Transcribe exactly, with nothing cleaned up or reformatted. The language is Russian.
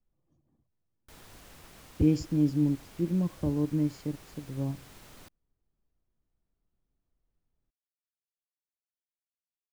песня из мультфильма холодное сердце два